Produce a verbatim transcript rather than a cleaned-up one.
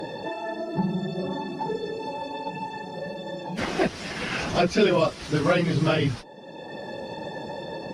I tell you what, the rain is made.